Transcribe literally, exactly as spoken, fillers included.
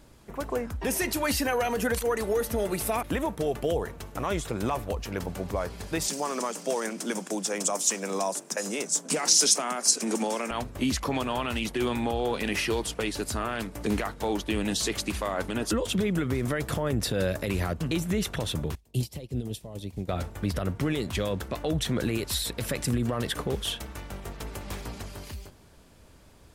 Quickly. The situation at Real Madrid is already worse than what we thought. Liverpool are boring, and I used to love watching Liverpool play. This is one of the most boring Liverpool teams I've seen in the last ten years. He has to start in Gamora now. He's coming on and he's doing more in a short space of time than Gakpo's doing in sixty-five minutes. Lots of people have been very kind to Eddie Howe. Mm. Is this possible? He's taken them as far as he can go. He's done a brilliant job, but ultimately it's effectively run its course.